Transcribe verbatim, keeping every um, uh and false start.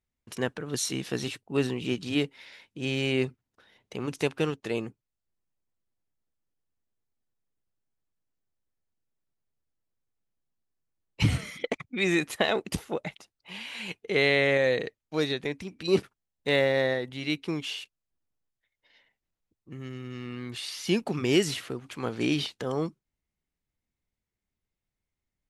né, pra você fazer as coisas no dia a dia. E tem muito tempo que eu não treino. Visitar é muito forte. É, pô, já tem um tempinho. É, diria que uns, uns cinco meses foi a última vez. Então,